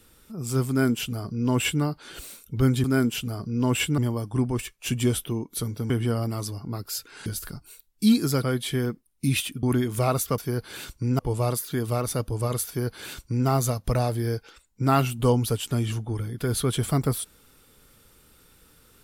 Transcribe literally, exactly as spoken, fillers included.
zewnętrzna, nośna, będzie wnętrzna, nośna, miała grubość trzydzieści centymetrów, wzięła nazwa Max trzydzieści. I zaczynajcie iść do góry warstwa na po warstwie, warstwa po warstwie, na zaprawie, nasz dom zaczyna iść w górę. I to jest, słuchajcie, fantastyczne.